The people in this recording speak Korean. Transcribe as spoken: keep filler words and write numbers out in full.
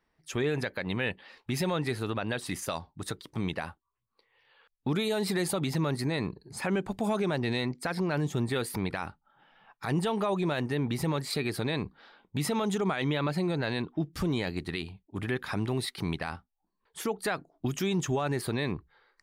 조혜은 작가님을 미세먼지에서도 만날 수 있어 무척 기쁩니다. 우리 현실에서 미세먼지는 삶을 퍽퍽하게 만드는 짜증나는 존재였습니다. 안전가옥이 만든 미세먼지 책에서는 미세먼지로 말미암아 생겨나는 우픈 이야기들이 우리를 감동시킵니다. 수록작 우주인 조안에서는